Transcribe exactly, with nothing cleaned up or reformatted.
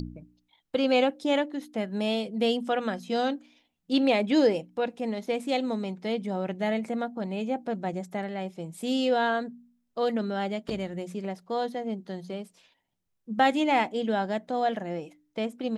Primero quiero que usted me dé información y me ayude, porque no sé si al momento de yo abordar el tema con ella, pues vaya a estar a la defensiva o no me vaya a querer decir las cosas, entonces vaya y, la- y lo haga todo al revés. Entonces, primero